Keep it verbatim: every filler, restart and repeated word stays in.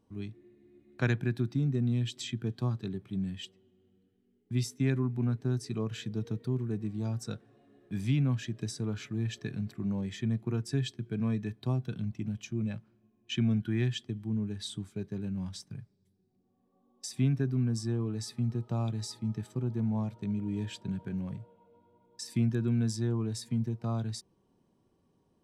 lui, care pretutindeni ești și pe toate le plinești. Vistierul bunătăților și dătătorule de viață, vino și te sălășluiește întru noi și ne curățește pe noi de toată întinăciunea și mântuiește bunule sufletele noastre. Sfinte Dumnezeule, Sfinte tare, Sfinte fără de moarte, miluiește-ne pe noi. Sfinte Dumnezeule, Sfinte tare,